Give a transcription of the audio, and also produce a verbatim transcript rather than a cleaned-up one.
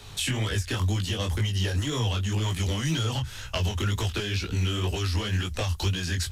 Station Escargot d'hier après-midi à Niort a duré environ une heure avant que le cortège ne rejoigne le parc des Expos.